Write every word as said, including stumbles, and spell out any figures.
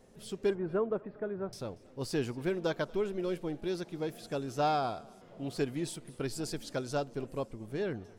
Supervisão da fiscalização. Ou seja, o governo dá quatorze milhões para uma empresa que vai fiscalizar um serviço que precisa ser fiscalizado pelo próprio governo.